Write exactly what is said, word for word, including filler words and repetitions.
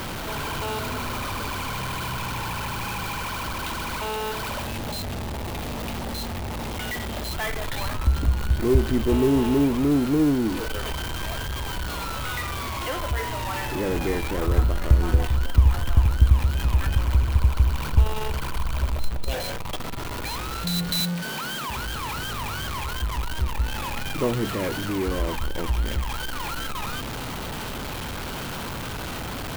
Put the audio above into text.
Move, people, move, move, move, move. We got a bear cat right behind us. Don't hit that deer off. Okay.